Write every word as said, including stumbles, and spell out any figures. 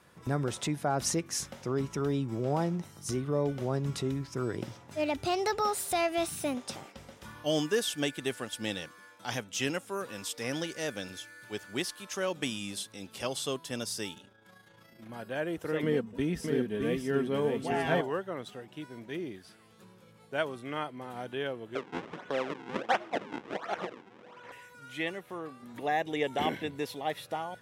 Number is two five six, three three one, zero one two three. Your dependable service center. On this Make a Difference Minute, I have Jennifer and Stanley Evans with Whiskey Trail Bees in Kelso, Tennessee. My daddy threw me a bee suit at eight years old and said, hey, we're going to start keeping bees. That was not my idea of a good present. Jennifer gladly adopted this lifestyle.